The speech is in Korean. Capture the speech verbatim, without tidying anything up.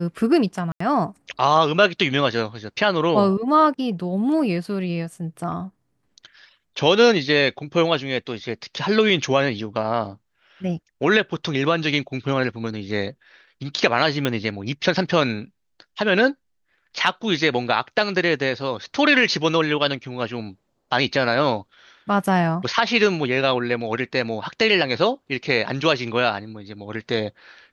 그 부금 있잖아요. 아, 음악이 또 유명하죠. 그죠. 와, 피아노로. 음악이 너무 예술이에요, 진짜. 저는 이제 공포영화 중에 또 이제 특히 할로윈 좋아하는 이유가 네. 원래 보통 일반적인 공포영화를 보면 이제 인기가 많아지면 이제 뭐 이 편, 삼 편 하면은 자꾸 이제 뭔가 악당들에 대해서 스토리를 집어넣으려고 하는 경우가 좀 많이 있잖아요. 맞아요. 뭐 사실은 뭐 얘가 원래 뭐 어릴 때 뭐 학대를 당해서 이렇게 안 좋아진 거야. 아니면 뭐 이제 뭐 어릴 때